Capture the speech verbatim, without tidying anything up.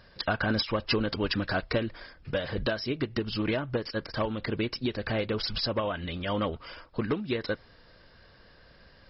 ካነሷቸው ነጥቦች መካከል በህዳሴ ግድብ ዙሪያ በጸጥታው ምክር ቤት የተካሄደው ስብሰባ ዋነኛው ነው። ሁሉም የጸጥ